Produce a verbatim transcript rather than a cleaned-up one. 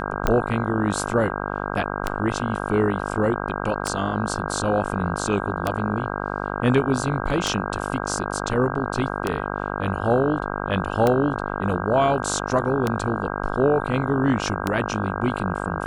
the poor kangaroo's throat, that pretty furry throat that Dot's arms had so often encircled lovingly, and it was impatient to fix its terrible teeth there, and hold and hold in a wild struggle until the poor kangaroo should gradually weaken from